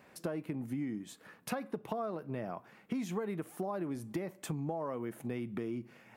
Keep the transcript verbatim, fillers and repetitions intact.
mistaken views. Take the pilot now. He's ready to fly to his death tomorrow if need be,